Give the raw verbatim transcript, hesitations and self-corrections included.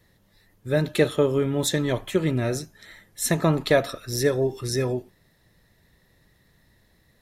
vingt-quatre rue Monseigneur Turinaz, cinquante-quatre, zéro zéro